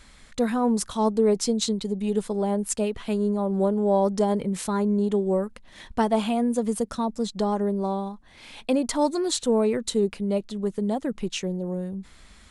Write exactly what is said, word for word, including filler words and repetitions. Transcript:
Doctor Holmes called their attention to the beautiful landscape hanging on one wall done in fine needlework by the hands of his accomplished daughter-in-law, and he told them a story or two connected with another picture in the room.